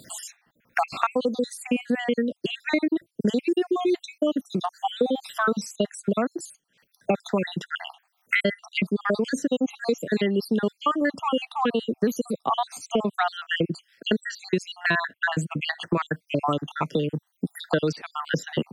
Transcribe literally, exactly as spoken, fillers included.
the holiday season, even maybe you want to do it for the whole first six months of twenty twenty. And if you are listening to this and it is no longer twenty twenty, this is also relevant. I'm just using that as the benchmark while I'm talking to those who are listening.